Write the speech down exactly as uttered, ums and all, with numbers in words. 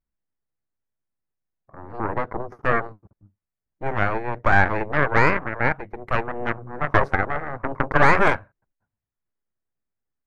Ờ, nhưng mà nó cũng thơm. Nhưng mà trà thì nó là lá, mà lá thì trên cây năm năm nó khổ sở, nó không không có lá ha.